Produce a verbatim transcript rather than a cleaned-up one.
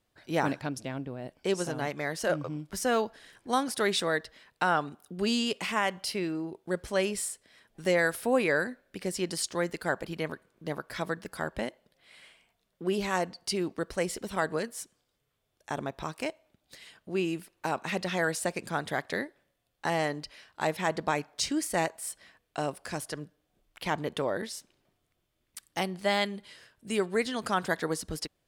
Yeah. When it comes down to it. It was so. a nightmare. So, mm-hmm. so long story short, um, we had to replace their foyer because he had destroyed the carpet. He never, never covered the carpet. We had to replace it with hardwoods out of my pocket. We've um, had to hire a second contractor, and I've had to buy two sets of custom cabinet doors. And then the original contractor was supposed to